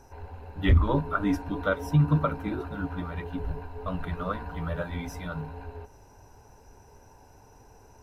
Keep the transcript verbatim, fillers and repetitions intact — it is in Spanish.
Llegó a disputar cinco partidos con el primer equipo, aunque no en Primera División.